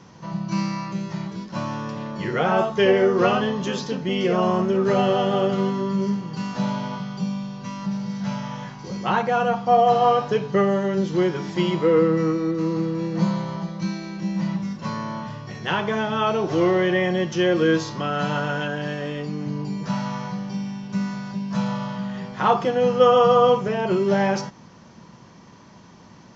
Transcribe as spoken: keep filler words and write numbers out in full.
You're out there running just to be on the run. Well, I got a heart that burns with a fever, and I got a worried and a jealous mind. How can a love that'll last